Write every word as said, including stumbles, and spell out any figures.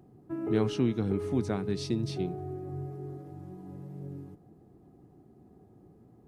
描述一个很复杂的心情。